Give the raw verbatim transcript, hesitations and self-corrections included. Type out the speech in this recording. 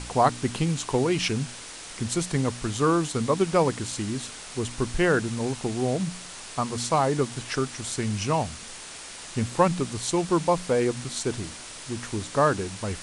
o'clock, the king's collation, consisting of preserves and other delicacies, was prepared in the little room on the side of the church of Saint Jean, in front of the silver buffet of the city, which was guarded by